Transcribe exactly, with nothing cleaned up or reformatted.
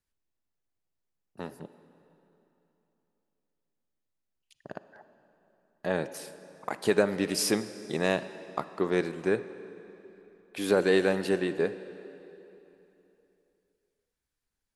Hı hı. Evet. Hak eden bir isim. Yine hakkı verildi. Güzel, eğlenceliydi.